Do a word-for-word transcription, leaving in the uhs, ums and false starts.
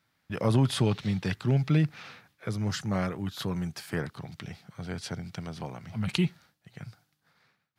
Az úgy szólt, mint egy krumpli, ez most már úgy szól, mint fél krumpli. Azért szerintem ez valami. A Meki? Igen.